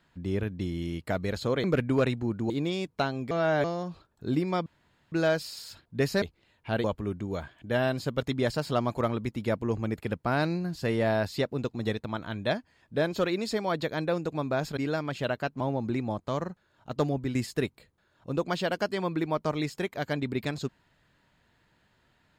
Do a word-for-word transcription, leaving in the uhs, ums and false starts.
Hadir di K B R Sore dua ribu dua ini tanggal lima belas Desember hari dua puluh dua. Dan seperti biasa selama kurang lebih tiga puluh menit ke depan saya siap untuk menjadi teman Anda. Dan sore ini saya mau ajak Anda untuk membahas bila masyarakat mau membeli motor atau mobil listrik. Untuk masyarakat yang membeli motor listrik akan diberikan sub